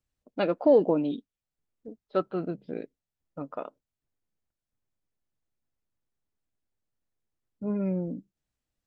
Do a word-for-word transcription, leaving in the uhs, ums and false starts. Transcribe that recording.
なんか交互に、ちょっとずつ、なんか、うん。